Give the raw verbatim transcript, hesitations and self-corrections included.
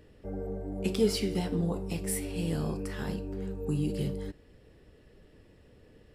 It gives you that more exhale type where you can